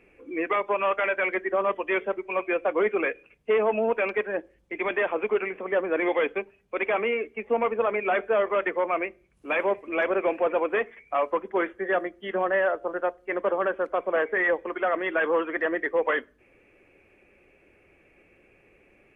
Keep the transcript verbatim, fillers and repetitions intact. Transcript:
নিৰ্বাচনৰ কাৰণে তেওঁলোকে যি ধৰণৰ প্ৰতিৰক্ষা বিপূলক ব্যৱস্থা গঢ়ি তোলে সেইসমূহো তেওঁলোকে ইতিমধ্যে সাজু কৰি তুলিছে বুলি আমি জানিব পাৰিছো। গতিকে আমি কিছু সময়ৰ পিছত আমি লাইভ পৰা দেখুৱাম, আমি লাইভত লাইভতে গম পোৱা যাব যে প্ৰতি পৰিস্থিতি আমি কি ধৰণে আচলতে তাত কেনেকুৱা ধৰণে চেষ্টা চলাই আছে এই সকলোবিলাক আমি লাইভৰ যোগেদি আমি দেখুৱাব পাৰিম।